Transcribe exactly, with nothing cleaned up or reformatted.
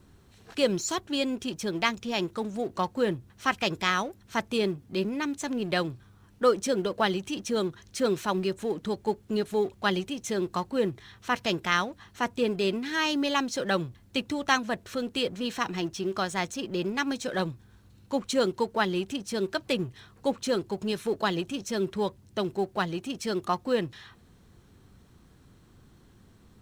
Kiểm soát viên thị trường đang thi hành công vụ có quyền phạt cảnh cáo, phạt tiền đến năm trăm nghìn đồng. Đội trưởng đội quản lý thị trường, trưởng phòng nghiệp vụ thuộc Cục Nghiệp vụ Quản lý thị trường có quyền phạt cảnh cáo, phạt tiền đến hai mươi lăm triệu đồng, tịch thu tang vật phương tiện vi phạm hành chính có giá trị đến năm mươi triệu đồng. Cục trưởng Cục Quản lý thị trường cấp tỉnh, Cục trưởng Cục Nghiệp vụ Quản lý thị trường thuộc Tổng cục Quản lý thị trường có quyền